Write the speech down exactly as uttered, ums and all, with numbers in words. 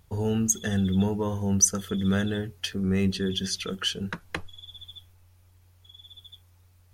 Homes and mobile homes suffered minor to major destruction.